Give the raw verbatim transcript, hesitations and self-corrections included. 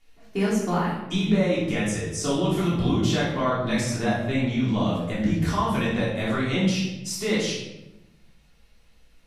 Feels fly. eBay gets it. So look for the blue check mark next to that thing you love and be confident that every inch, stitch,